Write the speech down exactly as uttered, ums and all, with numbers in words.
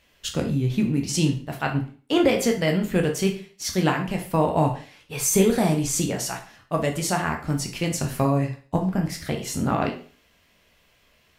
forsker i H I V-medicin, der fra den ene dag til den anden flytter til Sri Lanka for at ja, selvrealisere sig, og hvad det så har konsekvenser for øh, omgangskredsen og